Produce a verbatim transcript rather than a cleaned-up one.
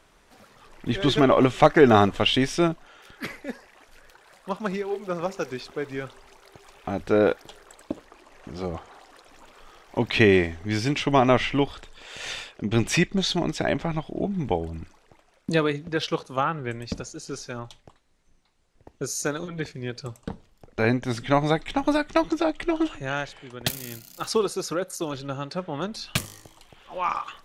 Nicht bloß meine olle Fackel in der Hand, verstehst du? Mach mal hier oben das Wasser dicht bei dir. Warte. So. Okay, wir sind schon mal an der Schlucht. Im Prinzip müssen wir uns ja einfach nach oben bauen. Ja, aber in der Schlucht waren wir nicht, das ist es ja. Das ist eine undefinierte. Da hinten ist ein Knochensack, Knochensack, Knochensack, Knochensack. Ja, ich übernehme ihn. Ach so, das ist Redstone, was ich in der Hand habe. Moment. Aua.